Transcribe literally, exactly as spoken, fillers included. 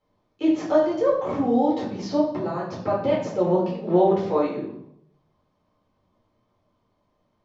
It's a little cruel to be so blunt, but that's the working world for you.